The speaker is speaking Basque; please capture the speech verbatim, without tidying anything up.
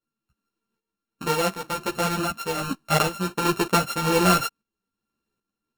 Beraz, epaiketarien artean arrazoi politikoak zeudela?